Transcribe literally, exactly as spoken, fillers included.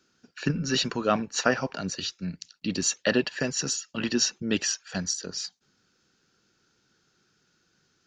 Finden sich im Programm zwei Hauptansichten, die des Edit-Fensters und die des Mix-Fensters.